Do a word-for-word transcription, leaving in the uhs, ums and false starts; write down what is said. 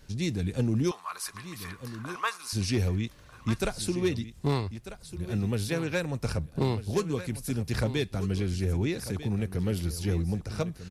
جديدة، لأنه اليوم على سبيل المثال المجلس الجهوي يترأس الوالي، لأنه المجلس الجهوي غير منتخب. غدوة كي بتصير انتخابات على المجال الجهوية سيكون هناك مجلس جهوي منتخب